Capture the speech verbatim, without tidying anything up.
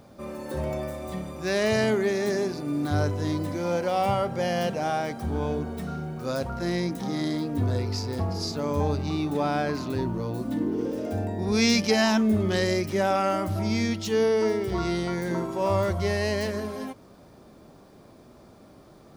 There is nothing good or bad, I quote, but thinking makes it so, he wisely wrote. We can make our future here forget